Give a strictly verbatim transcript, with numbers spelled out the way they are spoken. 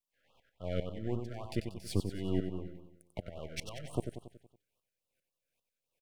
Uh, we were talking through uh, John